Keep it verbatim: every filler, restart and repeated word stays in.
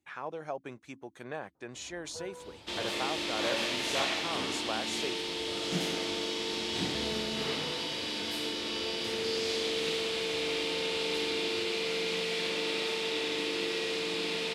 how they're helping people connect and share safely at about dot f b dot com slash safety.